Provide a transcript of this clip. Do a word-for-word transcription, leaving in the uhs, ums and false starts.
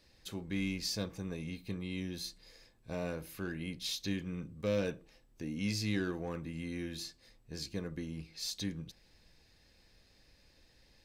This will be something that you can use uh, for each student, but the easier one to use is going to be students.